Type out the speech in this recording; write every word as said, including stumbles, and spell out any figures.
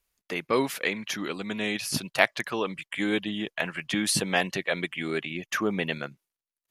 They both aim to eliminate syntactical ambiguity and reduce semantic ambiguity to a minimum.